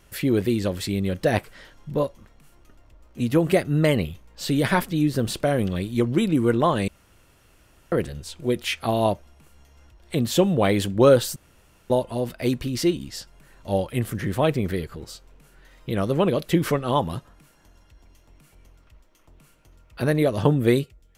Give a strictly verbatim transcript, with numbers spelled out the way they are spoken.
a few of these obviously in your deck, but you don't get many, so you have to use them sparingly. You're really relying on Harridans, which are in some ways worse than a lot of A P Cs or infantry fighting vehicles. You know, they've only got two front armor. And then you got the Humvee,